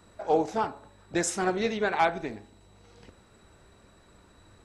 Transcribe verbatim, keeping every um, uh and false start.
awthan de sanamiyadii baan caabudayna